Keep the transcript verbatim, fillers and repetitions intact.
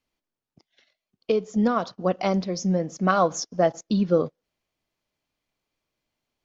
It's not what enters men's mouths that's evil.